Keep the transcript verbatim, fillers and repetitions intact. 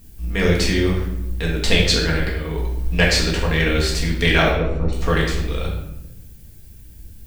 Melee two and the tanks are going to go next to the tornadoes to bait out the first proteins from the